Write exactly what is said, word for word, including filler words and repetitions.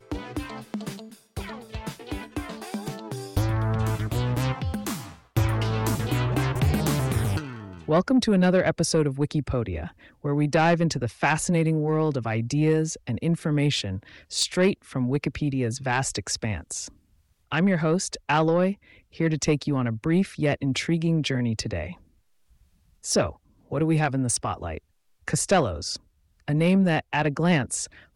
Welcome to another episode of Wikipedia, where we dive into the fascinating world of ideas and information straight from Wikipedia's vast expanse. I'm your host, Alloy, here to take you on a brief yet intriguing journey today. So, what do we have in the spotlight? Costello's, a name that, at a glance,